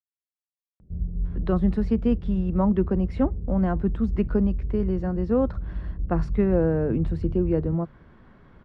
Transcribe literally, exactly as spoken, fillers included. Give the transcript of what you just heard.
Dans une société qui manque de connexion, on est un peu tous déconnectés les uns des autres, parce que euh, une société où il y a de moins